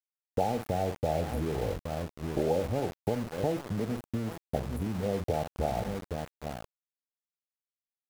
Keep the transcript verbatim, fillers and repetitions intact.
five five five zero or help from Christ Ministries at gmail dot com.